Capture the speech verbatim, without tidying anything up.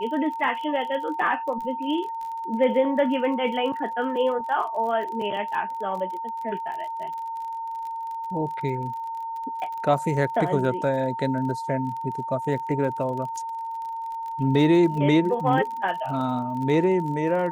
ये तो डिस्ट्रैक्शन रहता है, तो task obviously with in the given deadline खत्म नहीं होता और मेरा टास्क नौ बजे तक चलता रहता है। ओके, काफी हेक्टिक हो जाता है, आई कैन अंडरस्टैंड। ये तो काफी हेक्टिक रहता होगा। मेरे yes, मेरे बहुत ज्यादा। हाँ, मेरे मेरा